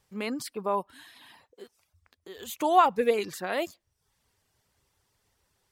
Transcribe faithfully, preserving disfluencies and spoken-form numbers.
menneske, hvor øh, store bevægelser, ikke?